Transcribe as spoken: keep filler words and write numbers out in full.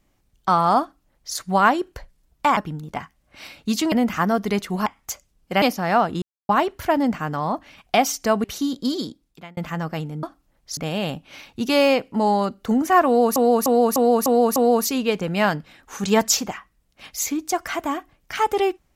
a swipe app입니다. 이 중에는 단어들의 조합이라 해서요. 이 swipe라는 단어, 에스 더블유 피 이라는 단어가 있는데 네, 이게 뭐 동사로 소, 소, 소, 소, 소 쓰이게 되면 후려치다, 슬쩍하다, 카드를